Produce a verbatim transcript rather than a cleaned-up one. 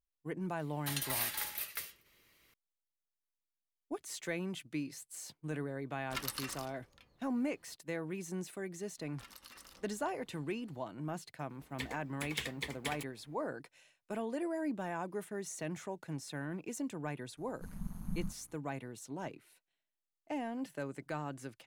written by Lauren Glaude. What strange beasts literary biographies are. How mixed their reasons for existing. The desire to read one must come from admiration for the writer's work, but a literary biographer's central concern isn't a writer's work, it's the writer's life. And though the gods of